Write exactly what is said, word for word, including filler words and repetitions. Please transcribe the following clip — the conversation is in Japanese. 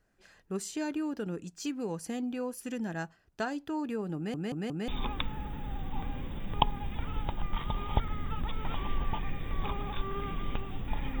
ロシア領土の一部を占領するなら大統領の目目目目